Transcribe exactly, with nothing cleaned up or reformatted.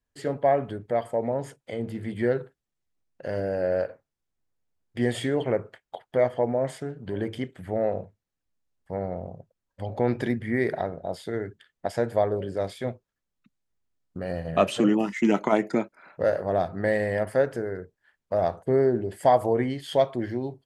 Si on parle de performance individuelle, euh, bien sûr, les performances de l'équipe vont, vont, vont contribuer à, à, ce, à cette valorisation. Mais, Absolument, je suis d'accord avec toi. Ouais, voilà. Mais en fait, euh, voilà, que le favori soit toujours